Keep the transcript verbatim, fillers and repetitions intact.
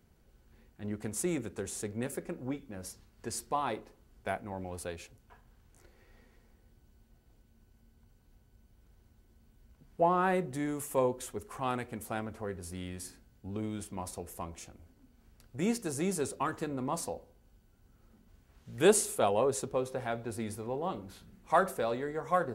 And you can see that there's significant weakness despite that normalization. Why do folks with chronic inflammatory disease lose muscle function? These diseases aren't in the muscle. This fellow is supposed to have disease of the lungs. Heart failure, your heart